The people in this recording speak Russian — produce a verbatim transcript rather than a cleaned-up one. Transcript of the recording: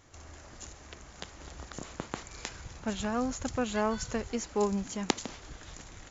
пожалуйста пожалуйста исполните